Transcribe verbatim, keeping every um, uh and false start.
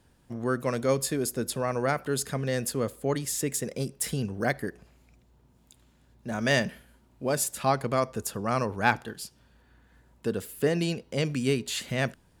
we're going to go to is the Toronto Raptors coming into a forty-six and eighteen record. Now, man, let's talk about the Toronto Raptors, the defending N B A champ.